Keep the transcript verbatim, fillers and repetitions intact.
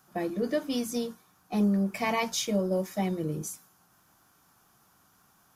by Ludovisi and Caracciolo families.